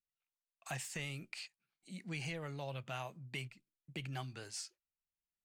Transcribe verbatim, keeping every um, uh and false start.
I think we hear a lot about big, big numbers